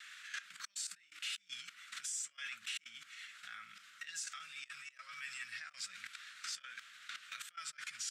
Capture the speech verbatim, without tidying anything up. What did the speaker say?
Because the key, the sliding key, um, is only in the aluminium housing, so as far as I can see,